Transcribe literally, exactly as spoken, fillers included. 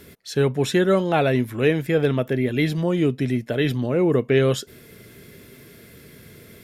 Se opusieron a la influencia del materialismo y utilitarismo europeos